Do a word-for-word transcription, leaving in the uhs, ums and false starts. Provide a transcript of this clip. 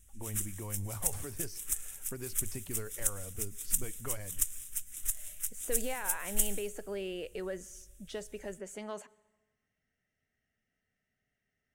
going to be going well for this for this particular era. But, but go ahead. So yeah, I mean, basically, it was just because the singles